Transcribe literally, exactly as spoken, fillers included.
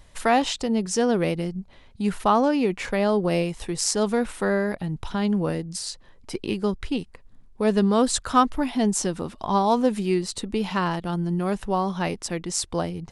Refreshed and exhilarated, you follow your trail way through silver fir and pine woods to Eagle Peak, where the most comprehensive of all the views to be had on the North Wall Heights are displayed.